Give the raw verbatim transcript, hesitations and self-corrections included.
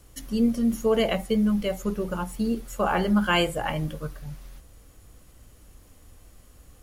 dienten vor der Erfindung der Fotografie vor allem Reiseeindrücke.